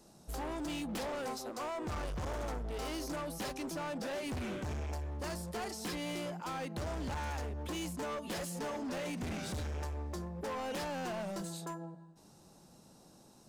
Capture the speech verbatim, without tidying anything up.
Fool me once, I'm on my own. There is no second time, baby. That's that shit I don't like. Please no, yes, no, maybe. What else?